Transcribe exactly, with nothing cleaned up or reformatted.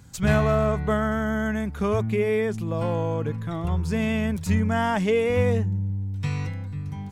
Smell of burning cookies, Lord, it comes into my head.